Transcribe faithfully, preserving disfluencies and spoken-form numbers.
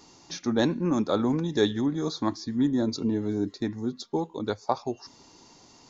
Studenten und Alumni der Julius-Maximilians-Universität Würzburg und der Fachhochschule